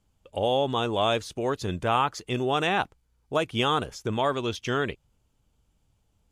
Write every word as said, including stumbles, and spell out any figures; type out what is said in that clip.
All my live sports and docs in one app, like Giannis, The Marvelous Journey.